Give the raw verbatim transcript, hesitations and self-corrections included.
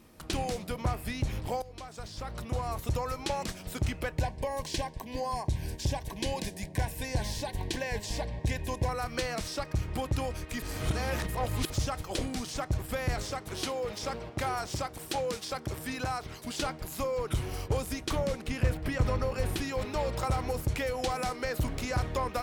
De ma vie, rends hommage à chaque noir, ceux dans le manque, ceux qui pètent la banque chaque mois. Chaque mot dédicacé à chaque plaide, chaque ghetto dans la merde, chaque poteau qui frère en fout, chaque rouge, chaque vert, chaque jaune, chaque cage, chaque faune, chaque village ou chaque zone. Aux icônes qui respirent dans nos récits, aux nôtres à la mosquée ou à la messe ou qui attendent à